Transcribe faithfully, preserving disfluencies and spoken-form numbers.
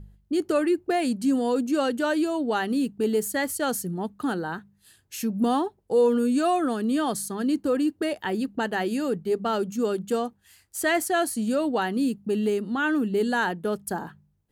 Nítorí pé ìdíwọ̀n ojú ọjọ́ yóò wà ní ìpele Celsius mọ́kànlá, ṣùgbọ́n oòrùn yóò ràn ní ọ̀sán nítorí pé àyípadà yóò dé bá ojú ọjọ́, Celsius yóò wà ní ìpele márùnléláàádọ́ta.